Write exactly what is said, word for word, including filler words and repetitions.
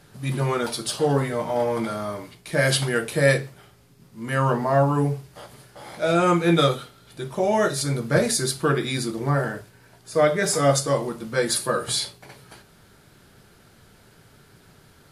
Be doing a tutorial on um, Cashmere Cat Miromaru. Um, and the, the chords and the bass is pretty easy to learn. So I guess I'll start with the bass first.